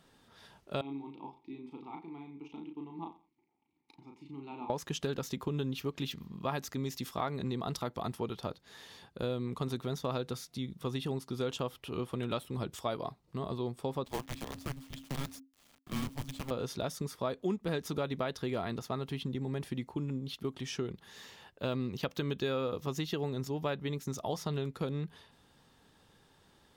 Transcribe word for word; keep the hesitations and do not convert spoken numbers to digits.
ähm, und auch den Vertrag in meinen Bestand übernommen habe. Es hat sich nun leider herausgestellt, dass die Kunde nicht wirklich wahrheitsgemäß die Fragen in dem Antrag beantwortet hat. Ähm, Konsequenz war halt, dass die Versicherungsgesellschaft äh, von den Leistungen halt frei war. Ne? Also vorvertraulicher Anzeigepflichtschutz, äh, Versicherer ist leistungsfrei und behält sogar die Beiträge ein. Das war natürlich in dem Moment für die Kunden nicht wirklich schön. Ähm, ich habe dann mit der Versicherung insoweit wenigstens aushandeln können,